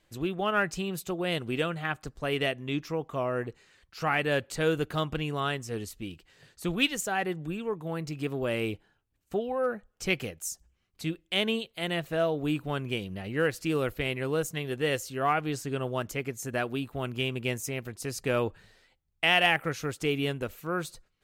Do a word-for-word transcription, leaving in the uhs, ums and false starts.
We want our teams to win. We don't have to play that neutral card, try to toe the company line, so to speak. So we decided we were going to give away four tickets to any N F L Week one game. Now, you're a Steeler fan. You're listening to this. You're obviously going to want tickets to that Week one game against San Francisco at Acrisure Stadium, the first